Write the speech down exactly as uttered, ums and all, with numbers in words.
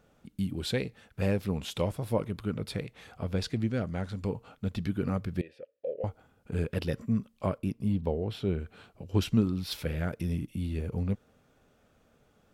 i U S A, hvad er det for nogle stoffer, folk er begyndt at tage, og hvad skal vi være opmærksom på, når de begynder at bevæge sig over øh, Atlanten og ind i vores øh, rusmiddelsfære i, i uh, ungdom.